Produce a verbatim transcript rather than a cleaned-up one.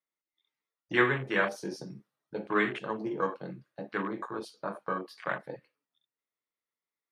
During the off-season, the bridge only opened at the request of boat traffic.